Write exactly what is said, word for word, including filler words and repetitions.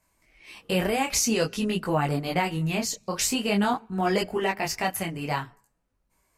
Erreakzio kimikoaren eraginez, oxigeno molekulak askatzen dira.